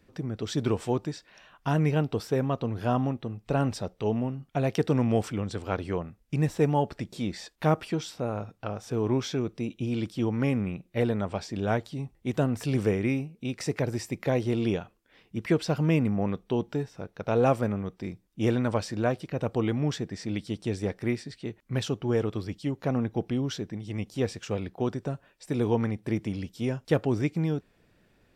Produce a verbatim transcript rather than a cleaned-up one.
ότι με τον σύντροφό της άνοιγαν το θέμα των γάμων των τρανς ατόμων αλλά και των ομόφυλων ζευγαριών. Είναι θέμα οπτικής. Κάποιος θα α, θεωρούσε ότι η ηλικιωμένη Έλενα Βασιλάκη ήταν θλιβερή ή ξεκαρδιστικά γελία. Οι πιο ψαγμένοι μόνο τότε θα καταλάβαιναν ότι η Έλενα Βασιλάκη καταπολεμούσε τις ηλικιακές διακρίσεις και μέσω του ερωτοδικείου κανονικοποιούσε την γυναικεία σεξουαλικότητα στη λεγόμενη τρίτη ηλικία και αποδείκνυε ότι